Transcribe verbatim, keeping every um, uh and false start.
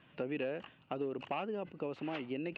தவிர அது ஒரு பாதுகாப்பு கவசமாக என்றைக்கு